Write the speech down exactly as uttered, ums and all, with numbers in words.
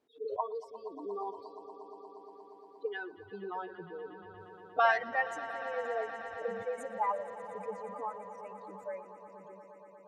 she's obviously not, you know, be likable. But that's something like, it plays a balance because you can't expect your friend